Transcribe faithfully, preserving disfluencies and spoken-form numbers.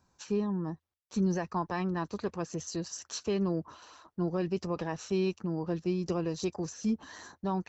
firme qui nous accompagne dans tout le processus, qui fait nos, nos relevés topographiques, nos relevés hydrologiques aussi. Donc,